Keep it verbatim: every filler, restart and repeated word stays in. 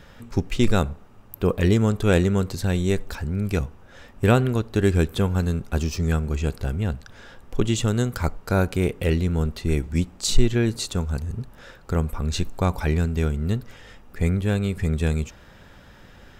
부피감, 또 엘리먼트와 엘리먼트 사이의 간격, 이런 것들을 결정하는 아주 중요한 것이었다면 포지션은 각각의 엘리먼트의 위치를 지정하는 그런 방식과 관련되어 있는 굉장히 굉장히